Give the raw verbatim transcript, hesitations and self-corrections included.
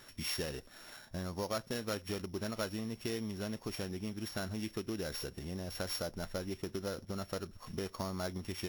بیشتره. واقعا و جالب بودن قضیه اینه که میزان کشندگی این ویروس تنها یک تا دو درصده، یعنی از هر صد نفر یک تا دو, دو نفر به کام مرگ میکشه